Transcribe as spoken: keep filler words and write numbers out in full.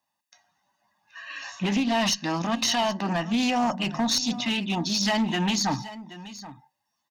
Le village de Rocha do Navio est constitué d'une dizaine de maisons.